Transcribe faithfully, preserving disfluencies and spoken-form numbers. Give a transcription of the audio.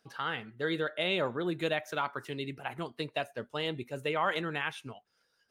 time. They're either A, a really good exit opportunity, but I don't think that's their plan because they are international.